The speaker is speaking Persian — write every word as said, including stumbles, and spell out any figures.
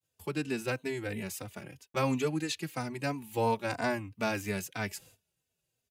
خودت لذت نمیبری از سفرت. و اونجا بودش که فهمیدم واقعاً بعضی از عکس